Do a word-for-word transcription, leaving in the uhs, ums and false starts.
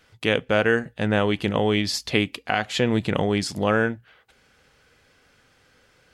get better, and that we can always take action. We can always learn.